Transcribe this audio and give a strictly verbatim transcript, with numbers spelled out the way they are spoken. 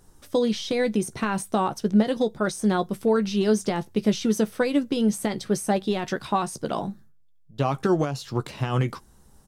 fully shared these past thoughts with medical personnel before Gio's death because she was afraid of being sent to a psychiatric hospital. Doctor West recounted